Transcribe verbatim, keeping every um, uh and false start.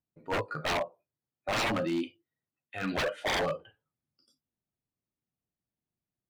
book about Phalmody and what followed.